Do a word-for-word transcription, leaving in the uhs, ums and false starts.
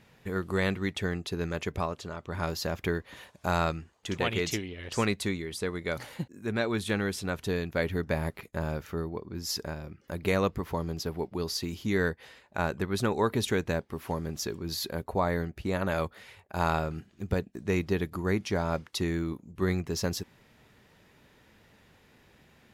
her grand return to the Metropolitan Opera House after um, two decades. twenty-two years. twenty-two years, there we go. The Met was generous enough to invite her back uh, for what was um, a gala performance of what we'll see here. Uh, there was no orchestra at that performance. It was a choir and piano, um, but they did a great job to bring the sense of